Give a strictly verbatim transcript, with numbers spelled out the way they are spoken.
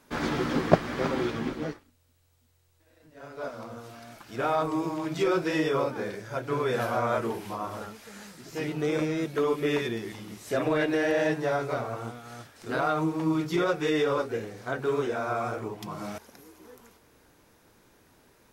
Irahu Jode Ode Hadoya Roma Sine Domere Samuene Nyaga Irahu Jode Ode Hadoya Roma